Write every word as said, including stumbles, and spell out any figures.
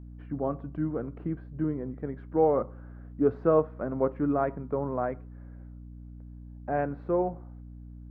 you want to do and keeps doing, and you can explore yourself and what you like and don't like. And so